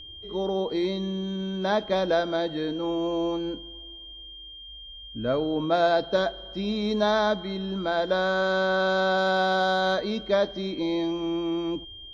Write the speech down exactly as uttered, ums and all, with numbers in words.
إنك لمجنون لو ما تأتينا بالملائكة إن